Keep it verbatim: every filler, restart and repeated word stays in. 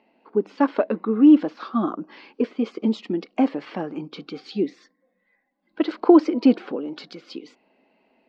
would suffer a grievous harm if this instrument ever fell into disuse. But of course it did fall into disuse.